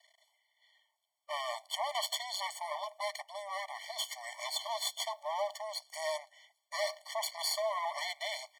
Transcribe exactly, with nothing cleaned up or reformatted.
Uh, join us Tuesday for a look back at Blue Raider history as hosts Chuck Walters and at Christmas Sorrow A D